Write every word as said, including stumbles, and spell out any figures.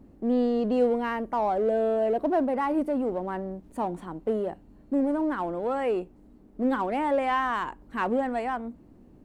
มีดีลงานต่อเลยแล้วก็เป็นไปได้ที่จะอยู่ประมาณ สองถึงสาม ปีอ่ะมึงไม่ต้องเหงานะเว้ยมึงเหงาแน่เลยอ่ะหาเพื่อนไว้ยัง